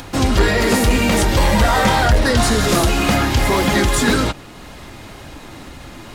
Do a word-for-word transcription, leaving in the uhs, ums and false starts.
Nothing too hard for you to